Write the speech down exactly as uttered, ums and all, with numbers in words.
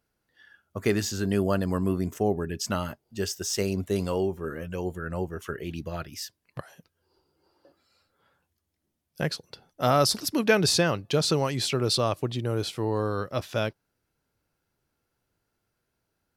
okay, this is a new one and we're moving forward. It's not just the same thing over and over and over for eighty bodies. Right. Excellent. Uh, so let's move down to sound. Justin, why don't you start us off? What did you notice for effect?